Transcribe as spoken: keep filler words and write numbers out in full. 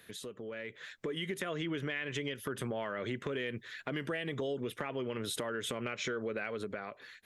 slip away, but you could tell he was managing it for tomorrow. He put in, I mean, Brandon Gold was probably one of his starters, so I'm not sure what that was about.